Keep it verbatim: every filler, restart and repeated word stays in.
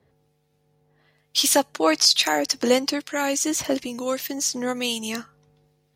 He supports charitable enterprises helping orphans in Romania.